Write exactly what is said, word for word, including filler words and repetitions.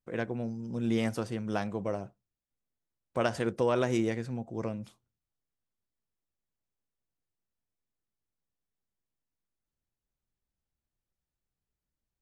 Era como un, un lienzo así en blanco para, para hacer todas las ideas que se me ocurran.